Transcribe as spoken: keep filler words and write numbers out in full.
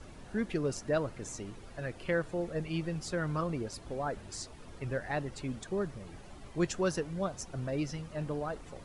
scrupulous delicacy, and a careful and even ceremonious politeness in their attitude toward me, which was at once amazing and delightful.